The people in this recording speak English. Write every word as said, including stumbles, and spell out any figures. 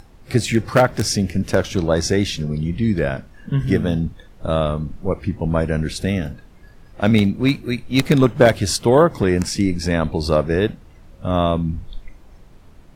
because you're practicing contextualization when you do that, mm-hmm. given um, what people might understand. I mean, we, we you can look back historically and see examples of it. Um,